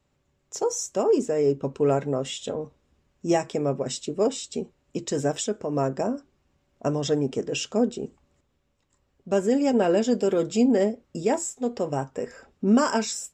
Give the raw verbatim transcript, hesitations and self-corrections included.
Co stoi za jej popularnością? Jakie ma właściwości? I czy zawsze pomaga? A może niekiedy szkodzi? Bazylia należy do rodziny jasnotowatych. Ma aż